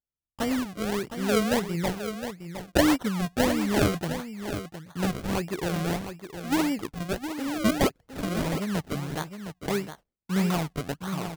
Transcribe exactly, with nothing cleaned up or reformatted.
qalbi yerine qalbimizden yerden mutlagi olma yürüdüğümüzde mutlaka nunaltıda